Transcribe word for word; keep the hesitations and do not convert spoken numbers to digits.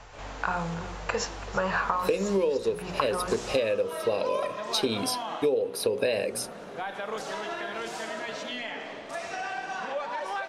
Because um, my house. Thin rolls of heads prepared of flour, cheese, yolks of eggs.